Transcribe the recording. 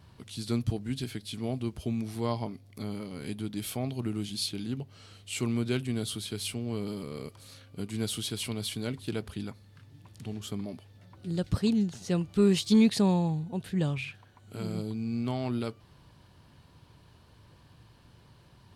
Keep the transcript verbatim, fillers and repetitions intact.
qui se donne pour but effectivement de promouvoir euh, et de défendre le logiciel libre sur le modèle d'une association, euh, d'une association nationale qui est l'April, dont nous sommes membres. L'April, c'est un peu Linux en, en plus large. Euh, non, l'April.